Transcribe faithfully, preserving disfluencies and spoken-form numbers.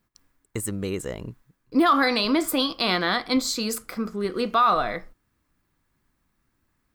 is amazing. No, her name is Saint Anna, and she's completely baller.